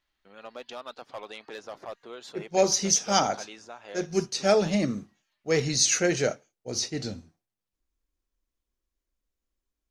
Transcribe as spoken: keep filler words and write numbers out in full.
Meu nome é Jonathan, falo da empresa Fator. It was his heart that would tell him where his treasure was hidden.